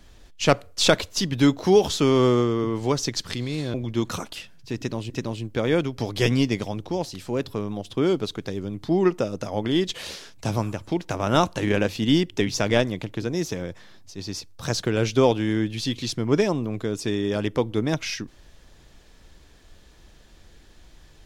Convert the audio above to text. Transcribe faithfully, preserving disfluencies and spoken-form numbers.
chaque, chaque type de course euh, voit s'exprimer euh, ou de crack. Tu étais dans, dans une période où pour gagner des grandes courses, il faut être monstrueux parce que tu as Evenepoel, tu as Roglic, tu as Van Der Poel, tu as Van Aert, tu as eu Alaphilippe, tu as eu Sagan il y a quelques années. C'est, c'est, c'est, c'est presque l'âge d'or du, du cyclisme moderne. Donc c'est à l'époque de Merckx.